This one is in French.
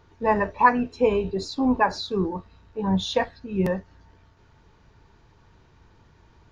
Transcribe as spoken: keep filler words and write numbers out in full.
La localité de Sungassur est un chef-lieu.